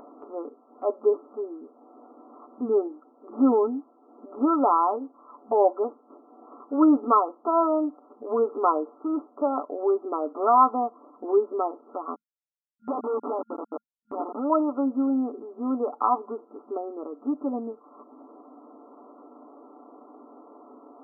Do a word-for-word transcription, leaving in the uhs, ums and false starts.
at the sea. In June, July, August, with my parents, with my sister, with my brother, with my son. На море в июне, июле, августе с моими родителями.